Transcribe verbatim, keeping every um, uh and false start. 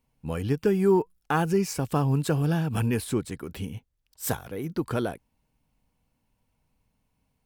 मैले त यो आजै सफा हुन्छ होला भन्ने सोचेको थिएँ। साह्रै दुःख लाग्यो।